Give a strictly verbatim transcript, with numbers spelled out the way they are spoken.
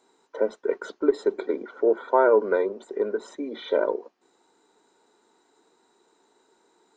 Test explicitly for file names in the C shell.